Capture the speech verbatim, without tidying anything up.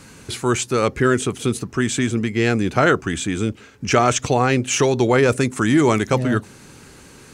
His first uh, appearance of since the preseason began, the entire preseason, Josh Klein showed the way, I think, for you on a couple yeah. of your